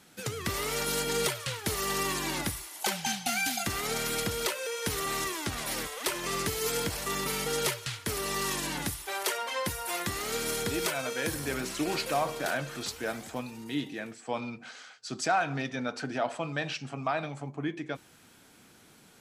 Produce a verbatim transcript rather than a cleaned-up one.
Welt, in der wir so stark beeinflusst werden von Medien, von sozialen Medien natürlich, auch von Menschen, von Meinungen, von Politikern.